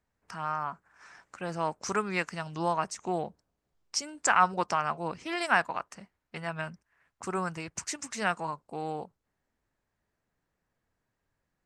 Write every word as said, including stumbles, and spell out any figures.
다. 그래서 구름 위에 그냥 누워가지고 진짜 아무것도 안 하고 힐링할 것 같아. 왜냐면 구름은 되게 푹신푹신할 것 같고